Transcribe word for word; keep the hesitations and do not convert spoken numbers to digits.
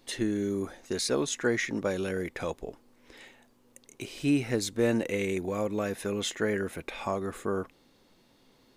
to this illustration by Larry Topol. He has been a wildlife illustrator, photographer,